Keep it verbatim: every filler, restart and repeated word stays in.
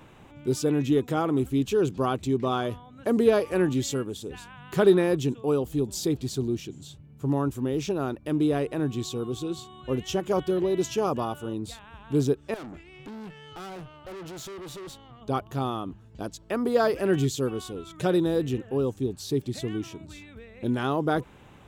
This Energy Economy feature is brought to you by M B I Energy Services, cutting edge in oil field safety solutions. For more information on M B I Energy Services or to check out their latest job offerings, visit M B I energy services dot com. That's M B I Energy Services, cutting edge in oil field safety solutions. And now back